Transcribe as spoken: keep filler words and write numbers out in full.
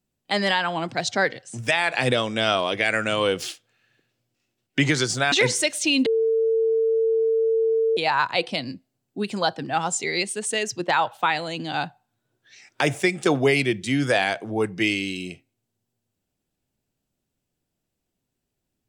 and then I don't want to press charges. That I don't know. Like, I don't know if, because it's not. You're sixteen. Yeah, I can, we can let them know how serious this is without filing a. I think the way to do that would be